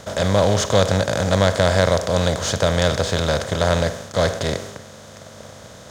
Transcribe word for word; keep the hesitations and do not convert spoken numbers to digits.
en mä usko, että nämäkään herrat on niinku sitä mieltä silleen, että kyllähän ne kaikki